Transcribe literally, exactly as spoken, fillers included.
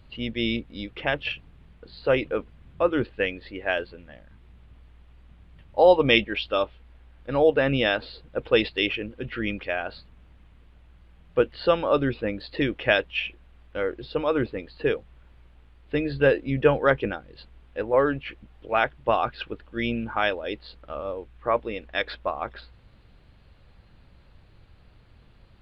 T V, you catch sight of other things he has in there. All the major stuff, an old N E S, a PlayStation, a Dreamcast, but some other things too catch, or some other things too. Things that you don't recognize. A large black box with green highlights, uh, probably an Xbox.